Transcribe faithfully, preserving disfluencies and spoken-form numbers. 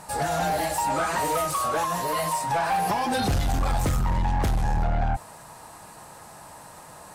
Ride, let's ride, let's ride, let's ride on the